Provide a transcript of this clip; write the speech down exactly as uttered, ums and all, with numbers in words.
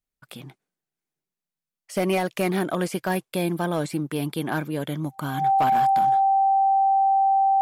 Sen jälkeen hän olisi kaikkein valoisimpienkin arvioiden mukaan varaton.